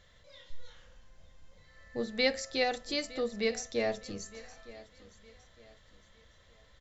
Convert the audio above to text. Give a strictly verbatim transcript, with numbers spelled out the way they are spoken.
узбекский артист узбекский артист